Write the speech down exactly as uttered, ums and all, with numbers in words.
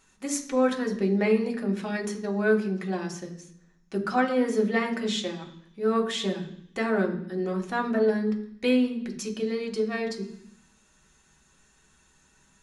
This sport has been mainly confined to the working classes. The colliers of Lancashire, Yorkshire, Durham and Northumberland being particularly devoted